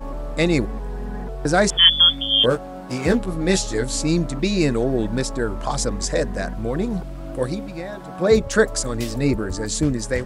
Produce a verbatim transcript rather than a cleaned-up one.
Anyway, as I work, the imp of mischief seemed to be in old Mister Possum's head that morning, for he began to play tricks on his neighbors as soon as they